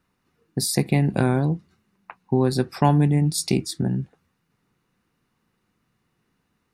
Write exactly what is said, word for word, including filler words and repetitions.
The second Earl, who was a prominent statesman.